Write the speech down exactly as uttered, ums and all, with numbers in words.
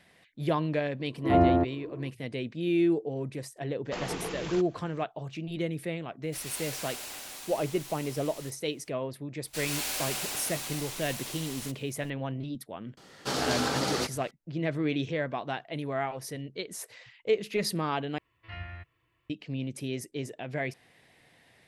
younger making their debut or making their debut or just a little bit less, they're all kind of like, oh, do you need anything? Like this is this. Like what I did find is a lot of the States girls will just bring like second or third bikinis in case anyone needs one, um, and which is like, you never really hear about that anywhere else. And it's, it's just mad. And I think the community is, is a very